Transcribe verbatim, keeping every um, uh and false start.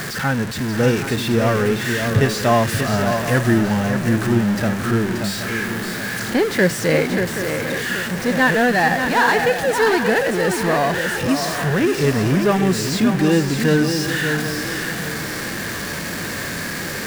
it's kind of too late because she already pissed off uh, everyone, including Tom Cruise. Interesting. Interesting. I did not know that. Yeah, I think he's really good in this role. He's great in it. He's almost too good because